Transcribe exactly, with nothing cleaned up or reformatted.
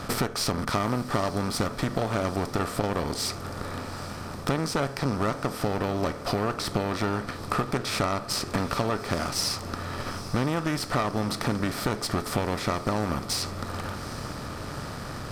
fix some common problems that people have with their photos. Things that can wreck a photo like poor exposure, crooked shots, and color casts. Many of these problems can be fixed with Photoshop Elements.